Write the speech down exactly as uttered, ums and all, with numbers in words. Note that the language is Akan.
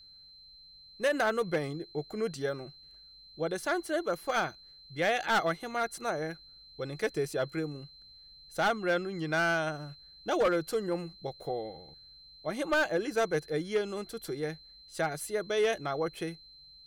Ne nna no bɛn okunu deɛ no, wɔde santere bɛfa beae a ɔhema tenaeɛ wɔ ne nkataasiabere mu. Saa mmerɛ no nyinaa na wɔreto nnwom bɔkɔɔ. Ɔhema Elizabeth ayie no ntotoyɛ hyɛ aseɛ bɛyɛ na wɔtwe